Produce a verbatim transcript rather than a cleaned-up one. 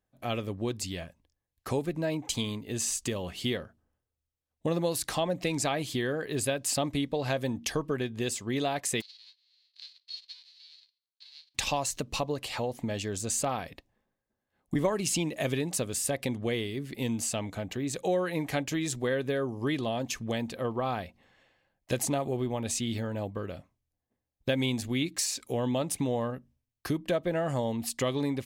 out of the woods yet. COVID nineteen is still here. One of the most common things I hear is that some people have interpreted this relaxation, tossed the public health measures aside. We've already seen evidence of a second wave in some countries, or in countries where their relaunch went awry. That's not what we want to see here in Alberta. That means weeks or months more cooped up in our homes, struggling to